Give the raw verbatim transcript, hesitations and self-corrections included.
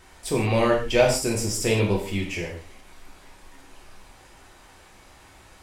to a more just and sustainable future.